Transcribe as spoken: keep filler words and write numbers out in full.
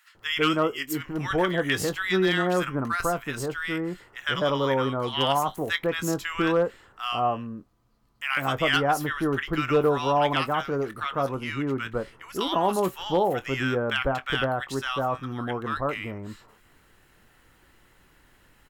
You know, you know it's, it's important, important to have your history, history in there, which is an impressive history. history. It had, it had a little, you know, gloss, a little thickness to it. Um, and I, and I thought the atmosphere was pretty good overall. When I got there, the crowd wasn't huge, but it was almost full for the uh, back-to-back Rich South and the Morgan Park game.